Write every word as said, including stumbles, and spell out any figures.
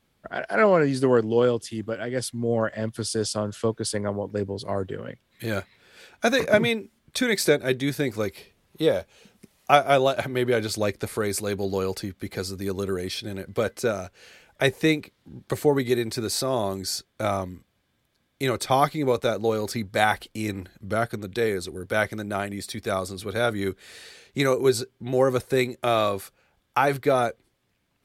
I don't want to use the word loyalty, but I guess more emphasis on focusing on what labels are doing. Yeah. I think, I mean, to an extent, I do think like, yeah, I, I like, maybe I just like the phrase label loyalty because of the alliteration in it. But uh, I think before we get into the songs, um, you know, talking about that loyalty back in, back in the day, as it were, back in the nineties, two thousands, what have you, you know, it was more of a thing of, I've got,